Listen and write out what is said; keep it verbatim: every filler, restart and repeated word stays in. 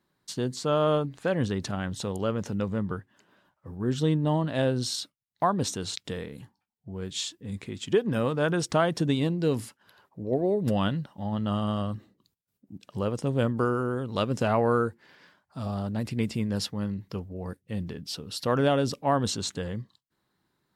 It's uh, Veterans Day time, so eleventh of November, originally known as Armistice Day, which, in case you didn't know, that is tied to the end of World War One on uh, eleventh of November, eleventh hour, uh, nineteen eighteen. That's when the war ended. So it started out as Armistice Day.